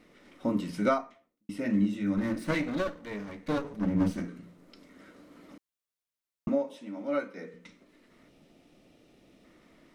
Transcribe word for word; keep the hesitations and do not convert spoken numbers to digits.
本日がにせんにじゅうよねん最後の礼拝となります。も主に守られて